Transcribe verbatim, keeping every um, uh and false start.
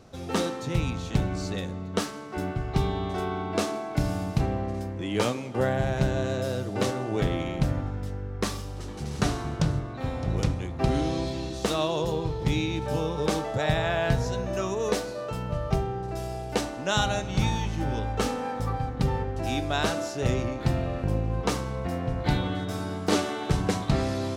Invitation sent. The young bride went away. When the groom saw people passing notes, not unusual, he might say.